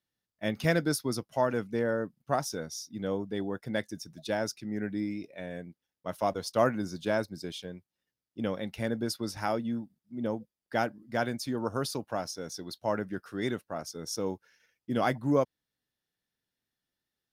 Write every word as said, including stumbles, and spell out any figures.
And cannabis was a part of their process. You know, they were connected to the jazz community, and my father started as a jazz musician, you know, and cannabis was how you, you know, got, got into your rehearsal process. It was part of your creative process. So, you know, I grew up